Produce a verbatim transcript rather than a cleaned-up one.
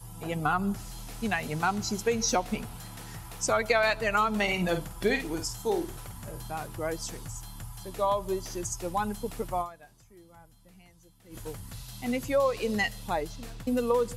Your mum, you know, your mum, she's been shopping. So I go out there and I mean the boot was full of uh, groceries. So God was just a wonderful provider through um, the hands of people. And if you're in that place, you know, in the Lord's